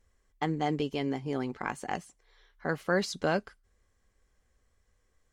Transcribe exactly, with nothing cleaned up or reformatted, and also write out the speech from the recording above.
and then begin the healing process. Her first book